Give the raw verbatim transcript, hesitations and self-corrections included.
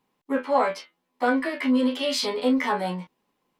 Report. Bunker communication incoming.